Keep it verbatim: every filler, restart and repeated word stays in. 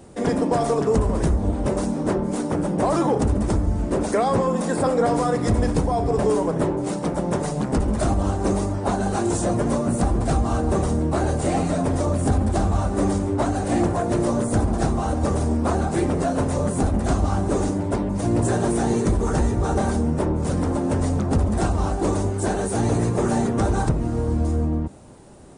తుపాకుల దూరమని అడుగు, గ్రామం నుంచి సంగ్రామానికి ఇన్ని తుపాకుల దూరమని.